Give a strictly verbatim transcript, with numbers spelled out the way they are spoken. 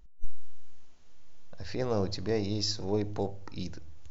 афина у тебя есть свой pop it